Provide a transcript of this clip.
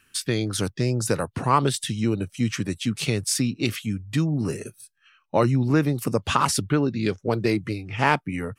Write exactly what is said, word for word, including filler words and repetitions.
things are things that are promised to you in the future that you can't see if you do live. Are you living for the possibility of one day being happier,